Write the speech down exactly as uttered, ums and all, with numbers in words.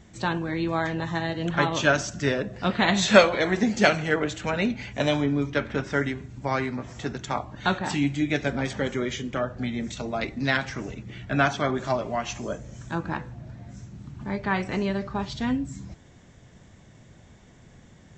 on where you are in the head and how... I just did. Okay. So everything down here was twenty, and then we moved up to a thirty volume up to the top. Okay. So you do get that nice graduation, dark, medium to light, naturally. And that's why we call it washed wood. Okay. All right, guys, any other questions?